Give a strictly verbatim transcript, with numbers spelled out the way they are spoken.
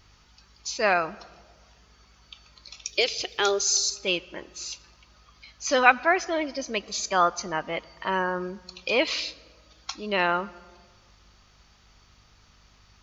So, if-else statements. So I'm first going to just make the skeleton of it. Um, if, you know,